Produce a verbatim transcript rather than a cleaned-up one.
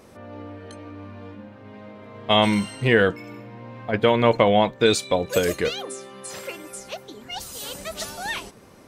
Um, here. I don't know if I want this, but I'll take it.